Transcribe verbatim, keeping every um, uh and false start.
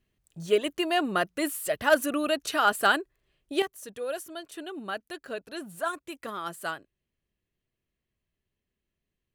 ییٚلہ تہ مےٚ مدتٕچ سیٹھاہ ضروٗرت چھےٚ آسان، یتھ سٹورس منٛز چھنہٕ مدتہٕ خٲطرٕ زانٛہہ تہ کانٛہہ آسان۔